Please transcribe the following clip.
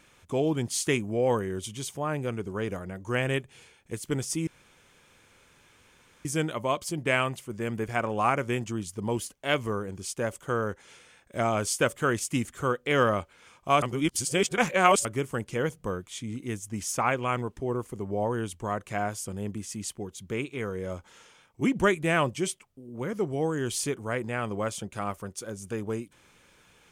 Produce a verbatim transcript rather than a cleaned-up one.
Golden State Warriors are just flying under the radar. Now, granted, it's been a season of ups and downs for them. They've had a lot of injuries, the most ever in the Steph Curry, uh, Steph Curry, Steve Kerr era. Uh, my good friend Kareth Burke, she is the sideline reporter for the Warriors broadcast on N B C Sports Bay Area. We break down just where the Warriors sit right now in the Western Conference as they wait